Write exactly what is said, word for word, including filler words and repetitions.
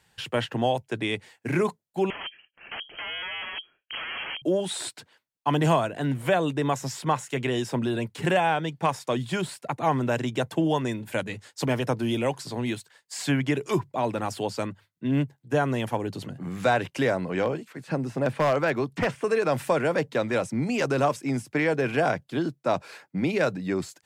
körsbärstomater, det är rucola, ost. Ja, men ni hör, en väldig massa smaskiga grejer som blir en krämig pasta. Just att använda rigatonin, Freddy, som jag vet att du gillar också, som just suger upp all den här såsen. Mm, den är en favorit hos mig. Verkligen, och jag gick faktiskt händelserna i förväg och testade redan förra veckan deras medelhavsinspirerade räkgryta med just